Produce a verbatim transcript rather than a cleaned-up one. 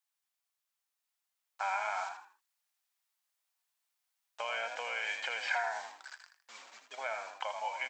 À, tôi tôi chơi sang, tức là có mỗi cái